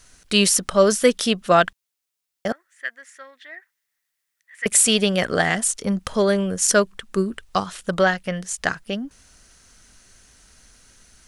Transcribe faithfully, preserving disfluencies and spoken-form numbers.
Do you suppose they keep vodka? Said the soldier, succeeding at last in pulling the soaked boot off the blackened stocking.